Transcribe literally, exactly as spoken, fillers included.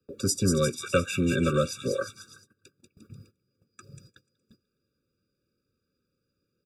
to stimulate production in the reservoir.